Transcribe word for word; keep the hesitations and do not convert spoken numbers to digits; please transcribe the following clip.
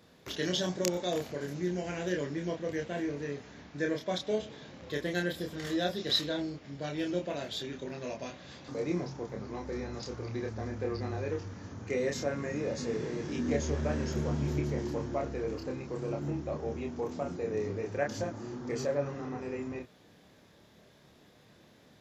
que no sean provocados por el mismo ganadero, el mismo propietario de, de los pastos, que tengan excepcionalidad y que sigan valiendo para seguir cobrando la P A C. Pedimos, porque nos lo han pedido a nosotros directamente los ganaderos, que esas medidas eh, y que esos daños se cuantifiquen por parte de los técnicos de la Junta o bien por parte de, de Traxa, que se hagan de una manera inmediata.